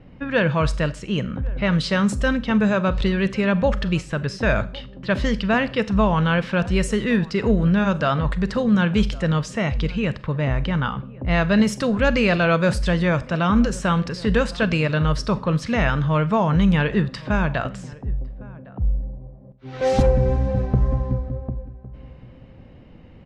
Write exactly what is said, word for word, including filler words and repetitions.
Turer har ställts in. Hemtjänsten kan behöva prioritera bort vissa besök. Trafikverket varnar för att ge sig ut i onödan och betonar vikten av säkerhet på vägarna. Även i stora delar av Östra Götaland samt sydöstra delen av Stockholms län har varningar utfärdats.